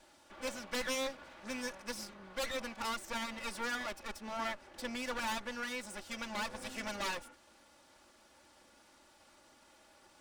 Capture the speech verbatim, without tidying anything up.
This is bigger than the, this is bigger than Palestine, Israel. It's, it's more, to me, the way I've been raised as a human life is a human life.